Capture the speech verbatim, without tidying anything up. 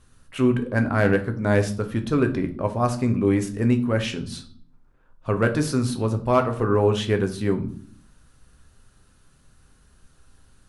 Trude and I recognized the futility of asking Louise any questions. Her reticence was a part of a role she had assumed.